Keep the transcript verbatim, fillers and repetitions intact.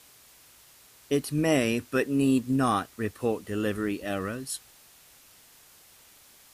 It may, but need not, report delivery errors.